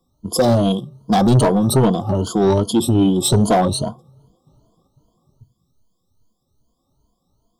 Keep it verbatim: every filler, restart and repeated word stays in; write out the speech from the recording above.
在哪边找工作呢？还是说继续深造一下？